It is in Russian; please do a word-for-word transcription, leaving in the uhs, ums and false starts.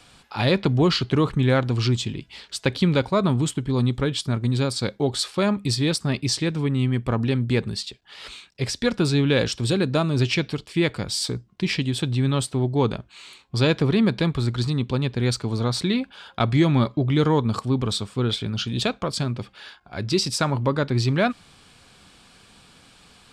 а это больше трех миллиардов жителей. С таким докладом выступила неправительственная организация Оксфэм, известная исследованиями проблем бедности. Эксперты заявляют, что взяли данные за четверть века с тысяча девятьсот девяностого года. За это время темпы загрязнения планеты резко возросли, объемы углеродных выбросов выросли на шестьдесят процентов, а десять самых богатых землян